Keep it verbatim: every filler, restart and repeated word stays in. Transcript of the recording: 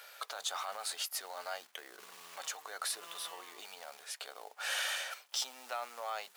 たちは話す必要がないという、まあ、直訳するとそういう意味なんですけど、禁断の愛